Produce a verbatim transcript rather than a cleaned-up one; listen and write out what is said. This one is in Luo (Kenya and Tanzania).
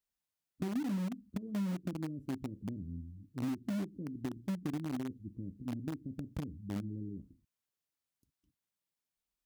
Kawuono kawang'iyo kor lwasi to ok ber ahinya. Omiyo kiyie kod bed kikori molos gi koth ma be kata pe be nyalo lwar.